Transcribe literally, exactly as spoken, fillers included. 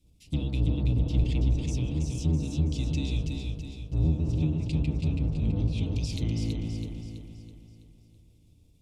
qui était